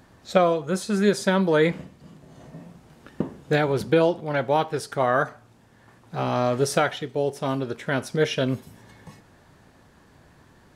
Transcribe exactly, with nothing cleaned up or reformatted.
So this is the assembly that was built when I bought this car. Uh, this actually bolts onto the transmission.